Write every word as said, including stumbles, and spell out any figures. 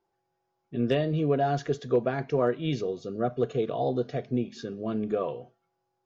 And then he would ask us to go back to our easels and replicate all the techniques in one go.